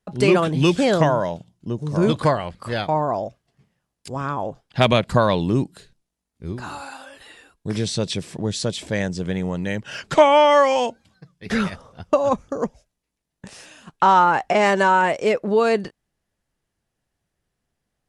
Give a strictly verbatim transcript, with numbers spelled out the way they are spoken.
update Luke, on Luke him. Carl. Luke Carl. Luke Carl. Yeah. Carl. Wow. How about Carl Luke? Ooh. Carl Luke. We're just such a we're such fans of anyone named Carl. Yeah. Carl. Uh, and uh, it would